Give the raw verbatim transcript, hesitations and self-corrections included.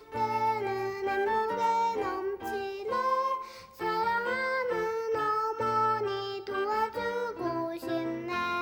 때는 행복에 넘치네. 사랑하는 어머니 도와주고 싶네.